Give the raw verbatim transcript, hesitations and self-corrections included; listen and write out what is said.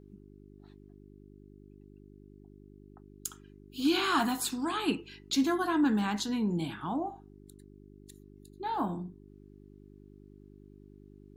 Yeah, that's right. Do you know what I'm imagining now? No.